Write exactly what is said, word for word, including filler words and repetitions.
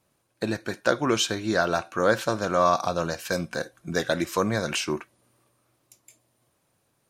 El espectáculo seguía las proezas de los adolescentes de Carolina del Sur.